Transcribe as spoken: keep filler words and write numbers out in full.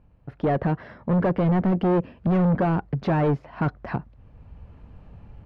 किया था। उनका कहना था कि ये उनका जायज़ हक था।